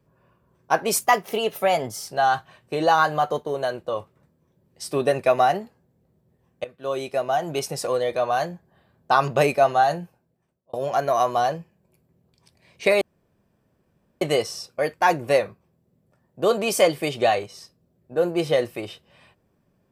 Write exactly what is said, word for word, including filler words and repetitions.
At least tag three friends na kailangan matutunan to. Student ka man, employee ka man, business owner ka man, tambay ka man, o kung ano ka man. Share this or tag them. Don't be selfish, guys. Don't be selfish.